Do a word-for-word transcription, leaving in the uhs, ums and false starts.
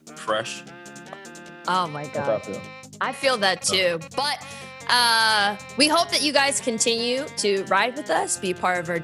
fresh. Oh my God. I feel. I feel that too. But uh, we hope that you guys continue to ride with us, be part of our